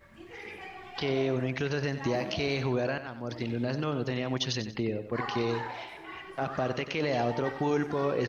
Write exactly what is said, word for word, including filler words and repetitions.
que uno incluso sentía que jugar a Amor sin Lunas no, no tenía mucho sentido, porque aparte que le da otro pulpo,